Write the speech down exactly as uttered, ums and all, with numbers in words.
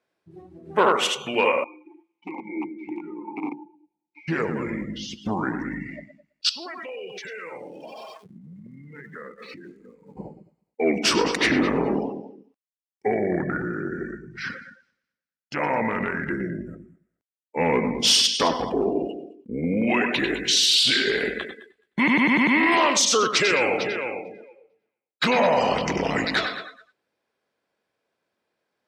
First blood. Killing spree. Triple kill. Mega kill. Ultra kill. Ownage. Dominating. Unstoppable. Wicked sick. Monster kill. Godlike.